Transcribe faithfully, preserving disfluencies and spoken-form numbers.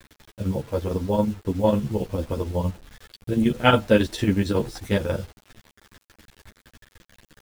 and multiplies by the one, the one multiplies by the one. Then you add those two results together,